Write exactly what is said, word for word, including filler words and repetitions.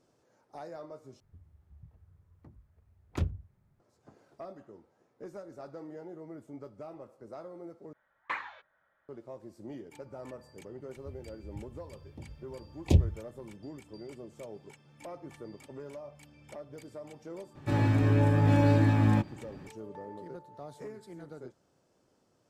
აი ამას ამიტომ ეს არის ადამიანი, რომელიც უნდა დამარცხდეს, არ მომენტ პოლიტიკური ხალხის მიერ და დამარცხება. იმიტომ ეს ადამიანი არის მოძალადე. მე ვარ გულწრფელი და რასაც გულისხმობ, იმას საუბრო. პატივცემ ყველა კანდიდატის ამორჩევას. კი ბატონო, დასველი წინა და